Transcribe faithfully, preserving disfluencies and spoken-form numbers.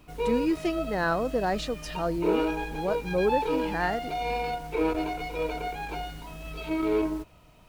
Do you think now that I shall tell you what motive he had?